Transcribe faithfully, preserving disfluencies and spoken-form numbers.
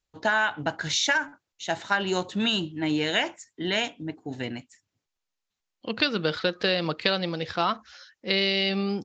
אותה בקשה שהפכה להיות מניירת למקוונת. אוקיי, זה בהחלט מקל, אני מניחה.